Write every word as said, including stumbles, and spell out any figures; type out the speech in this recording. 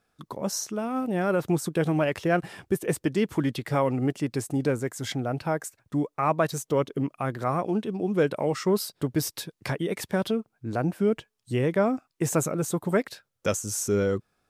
Goslar, ja, das musst du gleich nochmal erklären, bist S P D-Politiker und Mitglied des Niedersächsischen Landtags. Du arbeitest dort im Agrar- und im Umweltausschuss. Du bist K I-Experte, Landwirt, Jäger. Ist das alles so korrekt? Das ist äh,